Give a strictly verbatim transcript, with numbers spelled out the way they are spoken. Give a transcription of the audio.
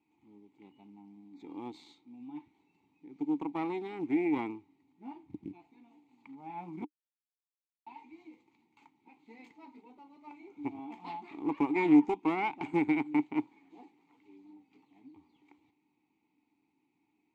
kegiatan nang jos rumah itu ku terpalingan biang leboknya YouTube Pak.